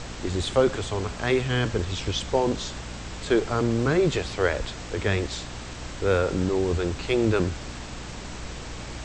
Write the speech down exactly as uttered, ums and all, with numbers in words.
is his focus on Ahab and his response to a major threat against the northern kingdom.